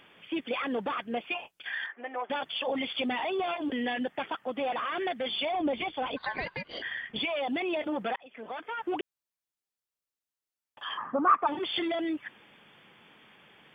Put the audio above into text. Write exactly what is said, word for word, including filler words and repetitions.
لأنه بعد ما سأل من وزارة الشؤون الاجتماعية ومن التفقدية العامة باش جاء وما جاش رئيس جاء من ينوب رئيس الغرفة وما عطاهمش